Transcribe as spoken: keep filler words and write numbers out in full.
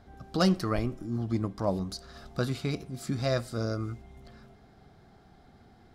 a plain terrain, it will be no problems. But if you, if you have um,